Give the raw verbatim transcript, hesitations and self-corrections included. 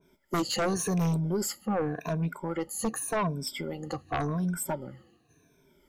They chose the name Lucifer and recorded six songs during the following summer.